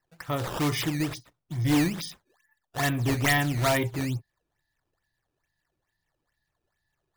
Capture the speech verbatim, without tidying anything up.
her socialist views and began writing